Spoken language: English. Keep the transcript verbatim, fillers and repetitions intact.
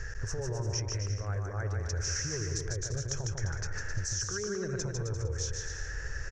Before long she came by riding at a furious pace on a tomcat and screaming at the top of her voice.